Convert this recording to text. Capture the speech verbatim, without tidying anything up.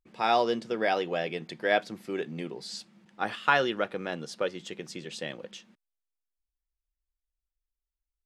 piled into the rally wagon to grab some food at Noodles. I highly recommend the spicy chicken Caesar sandwich.